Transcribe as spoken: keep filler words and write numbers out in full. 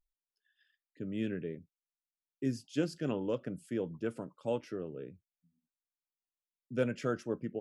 community is just going to look and feel different culturally than a church where people